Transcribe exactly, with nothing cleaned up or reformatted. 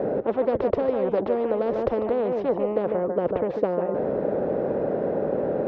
I forgot to tell you that during the last ten days, he has never left her side.